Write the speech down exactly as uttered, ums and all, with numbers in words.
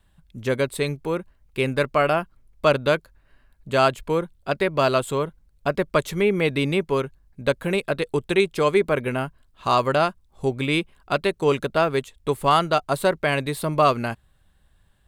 ਜਗਤ ਸਿੰਘਪੁਰ, ਕੇਂਦਰਪਾੜਾ, ਭਰਦਕ, ਜਾਜਪੁਰ ਅਤੇ ਬਾਲਾਸੋਰ ਅਤੇ ਪੱਛਮੀ ਮੇਦਿਨੀਪੁਰ, ਦੱਖਣੀ ਅਤੇ ਉੱਤਰੀ ਚੌਵੀ ਪਰਗਨਾ, ਹਾਵੜਾ, ਹੁਗਲੀ ਅਤੇ ਕੋਲਕਾਤਾ ਵਿੱਚ ਤੂਫਾਨ ਦਾ ਅਸਰ ਪੈਣ ਦੀ ਸੰਭਾਵਨਾ